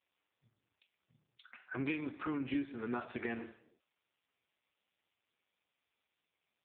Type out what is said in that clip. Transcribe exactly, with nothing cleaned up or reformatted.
I'm getting the prune juice in the nuts again.